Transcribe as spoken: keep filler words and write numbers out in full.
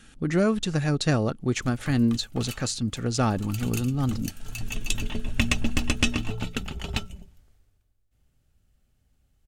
We drove to the hotel at which my friend was accustomed to reside when he was in London.